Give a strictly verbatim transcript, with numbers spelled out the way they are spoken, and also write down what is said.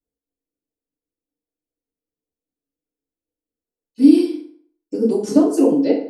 이거 너무 부담스러운데?